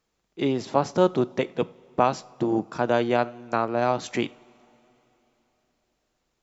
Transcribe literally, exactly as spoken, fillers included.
it is faster to take the bus to Kadayanallur Street